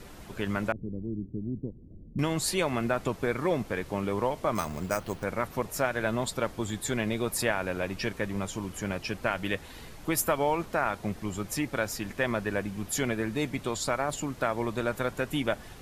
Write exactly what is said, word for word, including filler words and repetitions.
che il mandato da voi ricevuto non sia un mandato per rompere con l'Europa, ma un mandato per rafforzare la nostra posizione negoziale alla ricerca di una soluzione accettabile. Questa volta, ha concluso Tsipras, il tema della riduzione del debito sarà sul tavolo della trattativa.